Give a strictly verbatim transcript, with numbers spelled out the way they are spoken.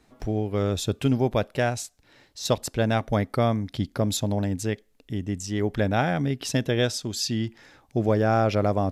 pour euh, ce tout nouveau podcast sorties plein air point com qui, comme son nom l'indique, est dédié au plein air, mais qui s'intéresse aussi au voyage, à l'aventure